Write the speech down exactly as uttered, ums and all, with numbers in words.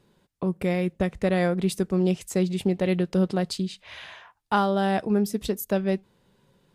OK, tak teda jo, když to po mně chceš, když mě tady do toho tlačíš. Ale umím si představit